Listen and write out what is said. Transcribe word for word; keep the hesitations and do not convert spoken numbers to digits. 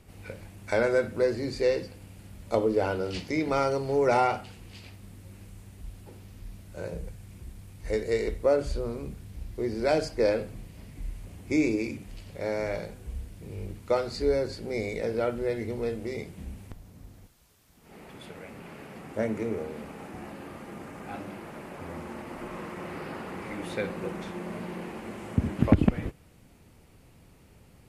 Another place he says, avajananti magamudha. A, a person who is rascal, he uh, considers me as an ordinary human being. Thank you. And you said that you prostrate